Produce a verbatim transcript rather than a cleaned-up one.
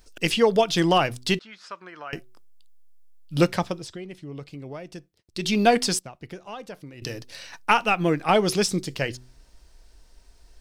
If you're watching live, did you suddenly like look up at the screen if you were looking away? Did did you notice that? Because I definitely did. At that moment, I was listening to Kate.